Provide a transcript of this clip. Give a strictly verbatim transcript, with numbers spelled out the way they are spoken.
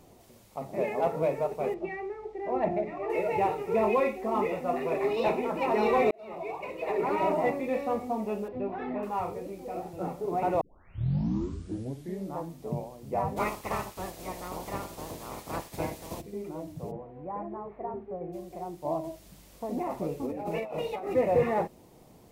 Aspetta, aspetta, aspetta. Il y a White Campus après. Il y a White. Et puis les chansons de Bernard, que tu chantes. Alors. Il y a White Campus, il y a un Campus, il y a un Campus, il y a un Campus.